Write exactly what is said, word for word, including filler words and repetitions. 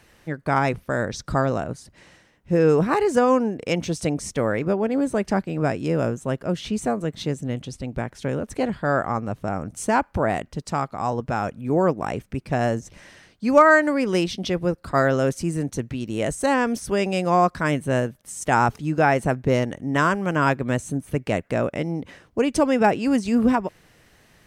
your guy first, Carlos, who had his own interesting story. But when he was like talking about you, I was like, oh, she sounds like she has an interesting backstory. Let's get her on the phone separate to talk all about your life, because you are in a relationship with Carlos. He's into B D S M, swinging, all kinds of stuff. You guys have been non-monogamous since the get-go. And what he told me about you is you have